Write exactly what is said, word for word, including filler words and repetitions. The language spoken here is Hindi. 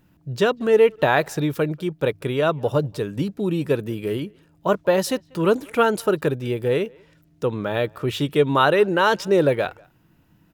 जब मेरे टैक्स रिफ़ंड की प्रक्रिया बहुत जल्दी पूरी कर दी गई और पैसे तुरंत ट्रांसफ़र कर दिए गए तो मैं खुशी के मारे नाचने लगा।